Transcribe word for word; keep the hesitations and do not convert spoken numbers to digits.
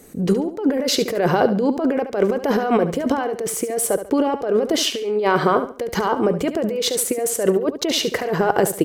धूपगढशिखरः धूपगढपर्वतः मध्यभारतस्य सत्पुरा पर्वतश्रेण्याः तथा मध्यप्रदेशस्य सर्वोच्चशिखरः अस्ति।